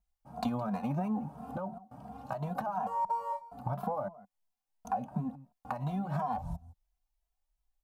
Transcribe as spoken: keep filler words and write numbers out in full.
Do you want anything? Nope. A new car. What for? A, a new hat.